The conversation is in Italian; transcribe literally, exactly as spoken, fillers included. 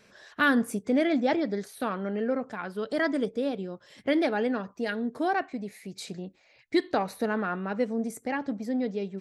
Anzi, tenere il diario del sonno nel loro caso era deleterio, rendeva le notti ancora più difficili. Piuttosto la mamma aveva un disperato bisogno di aiuto.